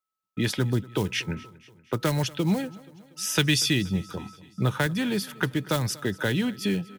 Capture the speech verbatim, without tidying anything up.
если быть точным, потому что мы с собеседником находились в капитанской каюте